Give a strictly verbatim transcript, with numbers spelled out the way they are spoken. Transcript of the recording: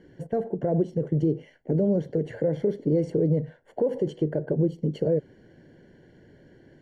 Ставку про обычных людей. Подумала, что очень хорошо, что я сегодня в кофточке, как обычный человек.